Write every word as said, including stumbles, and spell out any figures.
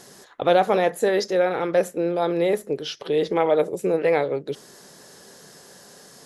Aber davon erzähle ich dir dann am besten beim nächsten Gespräch mal, weil das ist eine längere Geschichte.